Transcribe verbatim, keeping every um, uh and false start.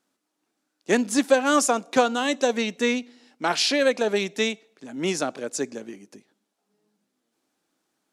Il y a une différence entre connaître la vérité, marcher avec la vérité, et la mise en pratique de la vérité.